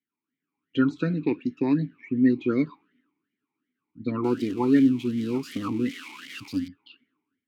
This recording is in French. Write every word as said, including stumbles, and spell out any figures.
Johnston est capitaine, puis major dans la des Royal Engineers, l'armée britannique.